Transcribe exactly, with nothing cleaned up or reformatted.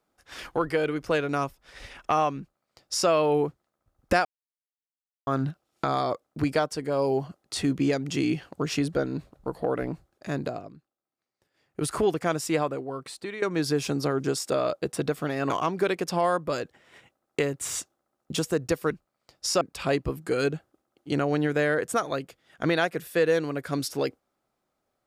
we're good. We played enough. Um, so that one, uh, we got to go to B M G where she's been recording, and um, it was cool to kind of see how that works. Studio musicians are just, uh, it's a different animal. I'm good at guitar, but it's just a different some type of good, you know, when you're there. It's not like, I mean, I could fit in when it comes to like